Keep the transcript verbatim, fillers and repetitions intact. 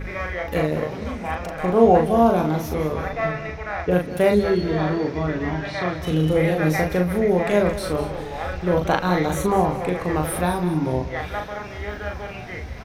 Eh, på råvarorna så jag väljer ju mina råvaror med omsorg till en början med, så att jag vågar också låta alla smaker komma fram och